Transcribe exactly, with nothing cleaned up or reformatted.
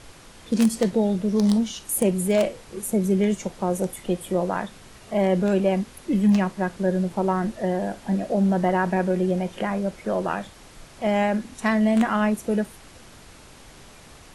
pirinçle doldurulmuş sebze sebzeleri çok fazla tüketiyorlar. Ee, böyle üzüm yapraklarını falan e, hani onunla beraber böyle yemekler yapıyorlar. Ee, kendilerine ait böyle